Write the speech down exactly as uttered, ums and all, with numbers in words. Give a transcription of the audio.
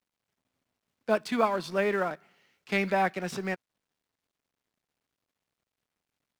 About two hours later, I came back and I said, man,